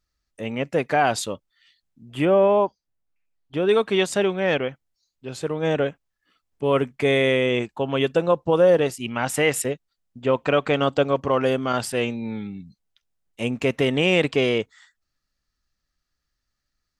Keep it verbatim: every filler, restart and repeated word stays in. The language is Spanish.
En este caso, yo, yo digo que yo seré un héroe. Yo seré un héroe porque como yo tengo poderes y más ese, yo creo que no tengo problemas en, en que tener que